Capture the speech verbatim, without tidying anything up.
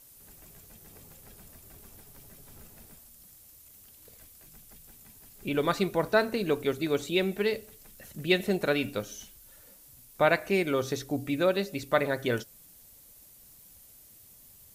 Y lo más importante, y lo que os digo siempre, bien centraditos, para que los escupidores disparen aquí al suelo.